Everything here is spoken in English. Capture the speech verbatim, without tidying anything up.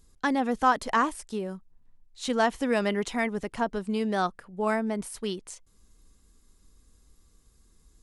I never thought to ask you." She left the room and returned with a cup of new milk, warm and sweet.